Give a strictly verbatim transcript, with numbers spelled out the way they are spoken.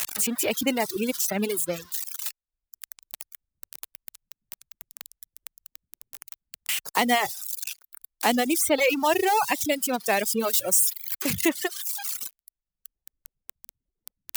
بس انتي اكيد اللي هتقولي لي بتتعمل ازاي. انا انا نفسي الاقي مره اكله انتي ما بتعرفيهاش اصلا.